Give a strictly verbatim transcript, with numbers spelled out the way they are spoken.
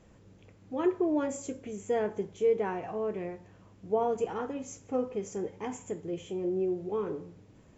one who wants to preserve the Jedi Order while the other is focused on establishing a new one